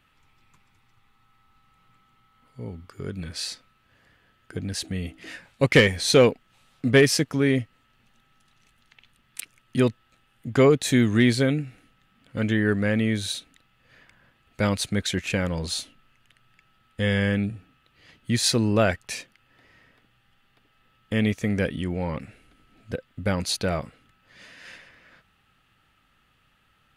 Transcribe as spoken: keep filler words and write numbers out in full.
Oh, goodness. Goodness me. Okay, so basically, you'll go to Reason under your menus, Bounce Mixer Channels, and you select anything that you want that bounced out.